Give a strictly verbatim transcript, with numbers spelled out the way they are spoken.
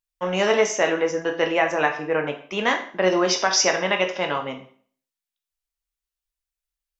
La unió de les cèl·lules endotelials a la fibronectina redueix parcialment aquest fenomen.